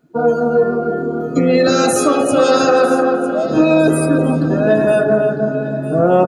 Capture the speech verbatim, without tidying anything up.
Et la senteur de ce cœur